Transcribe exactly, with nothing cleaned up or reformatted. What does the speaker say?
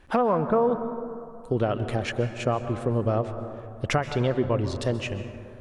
"Hello, Uncle!" called out Lukashka sharply from above, attracting everybody's attention.